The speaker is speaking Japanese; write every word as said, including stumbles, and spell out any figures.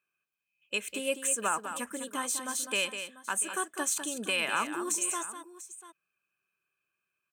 エフティーエックス は顧客に対しまして、預かった資金で暗号資産